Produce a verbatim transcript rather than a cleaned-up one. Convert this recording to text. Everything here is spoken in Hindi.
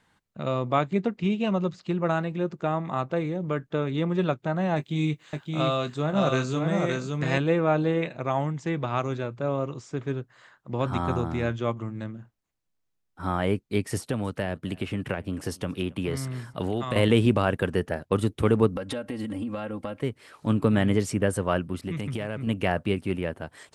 अ, बाकी तो ठीक है, मतलब स्किल बढ़ाने के लिए तो काम आता ही है, बट ये मुझे लगता है ना यार कि कि अ, जो है ना अ, जो है रेज्यूमे ना रेज्यूमे। पहले वाले राउंड से ही बाहर हो जाता है, और उससे फिर बहुत दिक्कत होती है यार हाँ जॉब ढूंढने में। हाँ, एक एक सिस्टम होता है, application tracking system, A T S. हम्म। वो हाँ। पहले ही बाहर कर देता है, और जो थोड़े बहुत बच जाते हैं जो नहीं बाहर हो पाते, उनको मैनेजर सीधा सवाल पूछ लेते हैं कि यार आपने गैप ईयर क्यों लिया था।